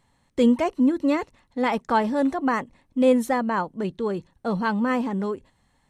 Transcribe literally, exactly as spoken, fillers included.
Tính cách nhút nhát, lại còi hơn các bạn nên Gia Bảo bảy tuổi ở Hoàng Mai, Hà Nội